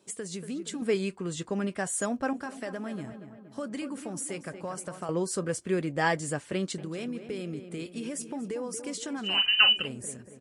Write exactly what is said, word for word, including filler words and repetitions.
de vinte e um veículos de comunicação para um café da manhã. Rodrigo Fonseca Costa falou sobre as prioridades à frente do M P M T e respondeu aos questionamentos da imprensa.